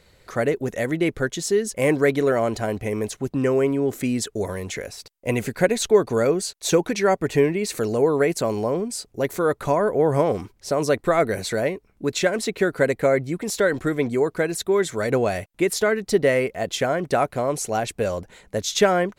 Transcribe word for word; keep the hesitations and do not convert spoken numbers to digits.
credit with everyday purchases and regular on-time payments with no annual fees or interest. And if your credit score grows, so could your opportunities for lower rates on loans, like for a car or home. Sounds like progress, right? With Chime Secure Credit Card, you can start improving your credit scores right away. Get started today at chime.com slash build. That's chime,